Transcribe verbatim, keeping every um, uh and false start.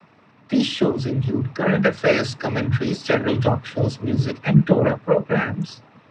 These shows include current affairs, commentaries, general talk shows, music, and Torah programs.